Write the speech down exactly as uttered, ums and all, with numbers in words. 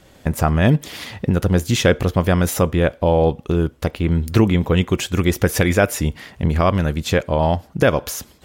Natomiast dzisiaj porozmawiamy sobie o takim drugim koniku, czy drugiej specjalizacji Michała, mianowicie o DevOps.